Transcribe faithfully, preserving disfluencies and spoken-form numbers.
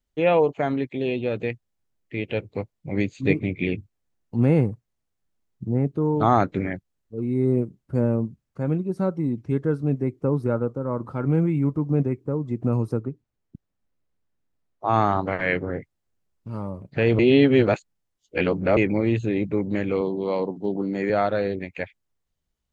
या और फैमिली के लिए जाते थिएटर को मूवीज मैं देखने के लिए? मैं मैं तो हाँ तुम्हें। ये फै, फैमिली के साथ ही थिएटर्स में देखता हूँ ज्यादातर, और घर में भी यूट्यूब में देखता हूँ जितना हो सके। हाँ भाई भाई, हाँ। सही भी, भी बस ये लोग मूवीज यूट्यूब में लोग और गूगल में भी आ रहे हैं क्या?